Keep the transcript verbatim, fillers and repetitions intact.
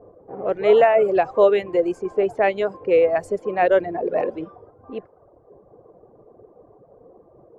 Ornella es la joven de dieciséis años que asesinaron en Alberdi. Y